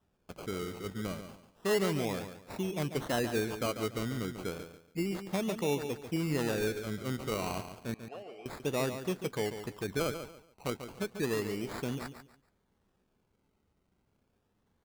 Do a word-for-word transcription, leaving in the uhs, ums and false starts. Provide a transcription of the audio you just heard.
factors of nuts. Furthermore, she emphasizes that within nature, these chemicals accumulate and interact in ways that are difficult to predict, particularly since